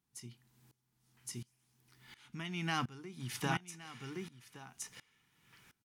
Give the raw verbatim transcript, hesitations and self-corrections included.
Many now believe that. Many now believe that